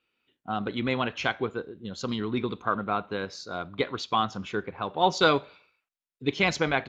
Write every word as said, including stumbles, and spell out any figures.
Um, but you may want to check with you know some of your legal department about this. Uh, Get Response, I'm sure, could help. Also, the CAN Spam Act